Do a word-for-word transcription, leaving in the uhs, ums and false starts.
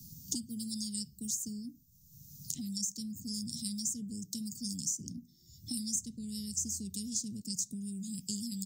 কি পরিমাণে রাগ করছে ও। হার্নেসটা আমি খুলে হার্নেসের বেল্টটা আমি খুলে নিয়েছিলাম, হার্নেসটা পরে রাখছি সোয়েটার হিসেবে কাজ করে ওর এই হার্নেস